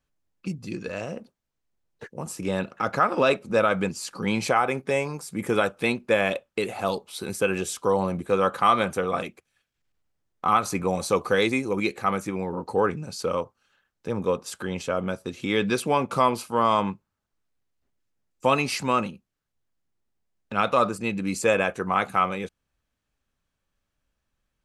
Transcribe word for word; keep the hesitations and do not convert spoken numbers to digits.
You could do that. Once again, I kind of like that I've been screenshotting things because I think that it helps instead of just scrolling, because our comments are like honestly going so crazy. Well, we get comments even when we're recording this. So I think I'm going to go with the screenshot method here. This one comes from Funny Shmoney. And I thought this needed to be said after my comment.